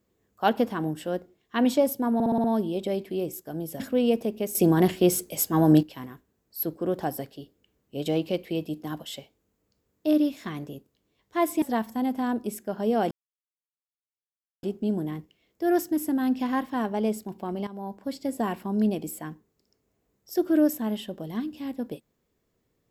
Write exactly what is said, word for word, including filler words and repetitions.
کار که تموم شد همیشه اسممو یه جایی توی ایستگاه میذارم. روی یه تکه سیمان خیس اسممو میکنم. سوکورو تازاکی. یه جایی که توی دید نباشه. اری خندید. پس از رفتنت هم ایستگاه‌های عالی میمونن. درست مثل من که حرف اول اسم و فامیلمو پشت ظرفام مینویسم. سوکورو سرشو بلند کرد و به